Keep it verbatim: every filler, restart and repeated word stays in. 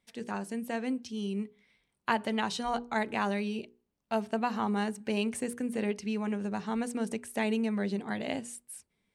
twenty seventeen, at the National Art Gallery of the Bahamas, Banks is considered to be one of the Bahamas' most exciting emergent artists.